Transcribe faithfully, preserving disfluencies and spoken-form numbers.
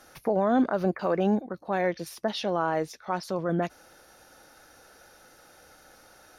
form of encoding requires a specialized crossover mechanism.